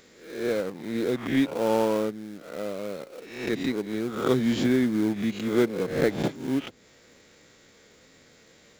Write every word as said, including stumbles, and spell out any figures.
yeah, we agreed on uh, getting a meal because usually we will be given the packed food.